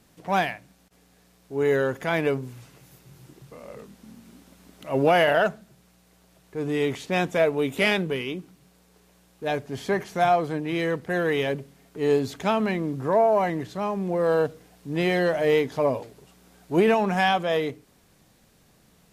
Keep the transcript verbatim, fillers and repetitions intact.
plan. We're kind of uh, aware, to the extent that we can be, that the six thousand year period is coming, drawing somewhere near a close. We don't have a